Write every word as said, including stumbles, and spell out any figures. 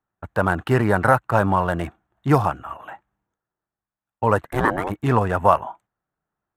tämän kirjan rakkaimmalleni Johannalle. Olet elämäni ilo ja valo.